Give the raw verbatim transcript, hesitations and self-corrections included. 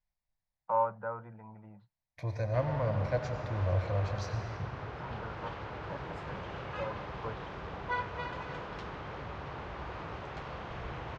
اه الدوري الانجليزي. توتنهام ما خدش بطولة آخر عشر سنين. بالظبط. طيب خش.